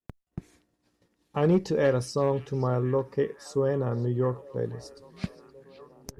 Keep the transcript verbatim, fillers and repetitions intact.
I need to add a song to my Lo Que Suena New York playlist.